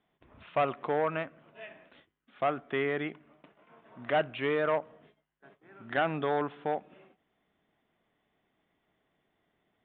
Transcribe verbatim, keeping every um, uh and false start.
Falcone, Falteri, Gaggero, Gandolfo,